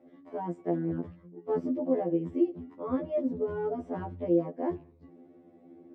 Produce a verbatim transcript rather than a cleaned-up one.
కాస్త పసుపు కూడా వేసి ఆనియన్స్ బాగా సాఫ్ట్ అయ్యాక